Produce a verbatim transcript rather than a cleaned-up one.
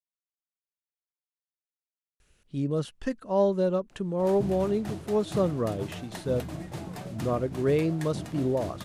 "He must pick all that up tomorrow morning before sunrise," she said. "Not a grain must be lost."